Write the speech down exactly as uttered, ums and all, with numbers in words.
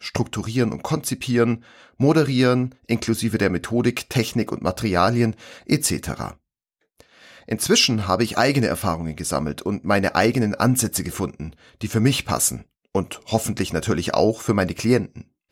strukturieren und konzipieren, moderieren, inklusive der Methodik, Technik und Materialien et cetera. Inzwischen habe ich eigene Erfahrungen gesammelt und meine eigenen Ansätze gefunden, die für mich passen und hoffentlich natürlich auch für meine Klienten.